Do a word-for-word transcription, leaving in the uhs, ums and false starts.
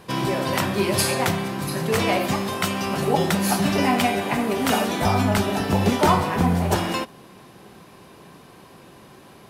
Giờ làm gì đó phải là mình chưa dạy khách mà uống thực phẩm chức năng hay ăn những loại gì đó thôi là cũng có khả năng phải làm.